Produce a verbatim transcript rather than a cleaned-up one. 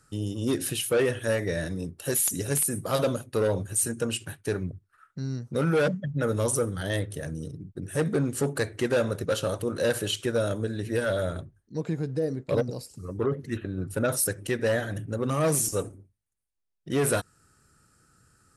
يقفش في اي حاجه، يعني تحس يحس بعدم احترام، يحس ان انت مش محترمه. امم. نقول له يا ابني احنا بنهزر معاك، يعني بنحب نفكك كده، ما تبقاش على طول قافش كده اعمل لي فيها. ممكن يكون دايم الكلام ده خلاص اصلا. بروح لي في, ال- في نفسك كده، يعني احنا بنهزر. يزعل.